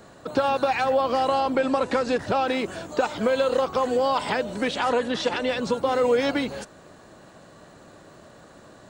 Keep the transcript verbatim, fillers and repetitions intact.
متابعة وغرام بالمركز الثاني، تحمل الرقم واحد بشعار هجل الشحني عند سلطان الوهيبي.